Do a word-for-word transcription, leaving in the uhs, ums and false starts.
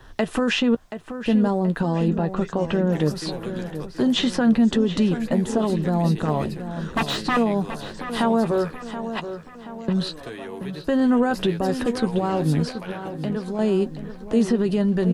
At first she was in melancholy by quick alternatives. Then she sunk into a deep and settled melancholy, which still, however, has been interrupted by fits of wildness, and of late these have again been